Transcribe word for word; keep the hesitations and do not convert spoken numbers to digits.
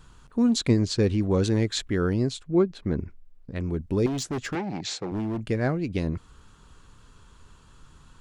Coonskin said he was an experienced woodsman and would blaze the trees so we would get out again.